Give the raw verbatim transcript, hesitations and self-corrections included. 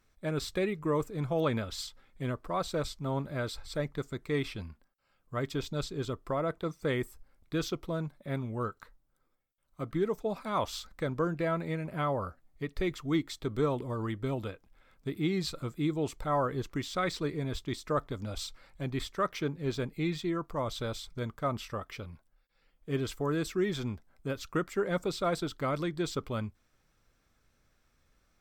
and a steady growth in holiness, in a process known as sanctification. Righteousness is a product of faith, discipline, and work. A beautiful house can burn down in an hour. It takes weeks to build or rebuild it. The ease of evil's power is precisely in its destructiveness, and destruction is an easier process than construction. It is for this reason that Scripture emphasizes godly discipline